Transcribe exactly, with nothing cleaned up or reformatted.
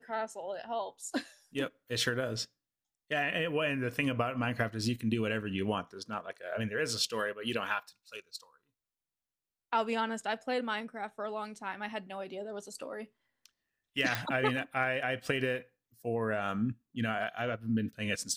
castle. It helps. Yep, it sure does. Yeah, and, and the thing about Minecraft is you can do whatever you want. There's not like a, I mean, there is a story, but you don't have to play the story. I'll be honest, I played Minecraft for a long time. I had no idea there was a story. Yeah, I mean, I, I played it for, um, you know, I, I've been playing it since